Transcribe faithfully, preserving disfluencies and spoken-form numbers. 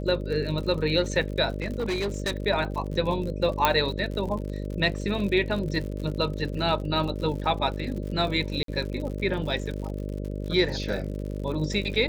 मतलब मतलब real set पे आते हैं, तो रियल सेट पे आ, जब हम मतलब आ रहे होते हैं तो हम मैक्सिमम वेट हम जित मतलब जितना अपना मतलब उठा पाते हैं उतना वेट ले करके और फिर हम बाइसेप मारते हैं, ये रहता है। और उसी के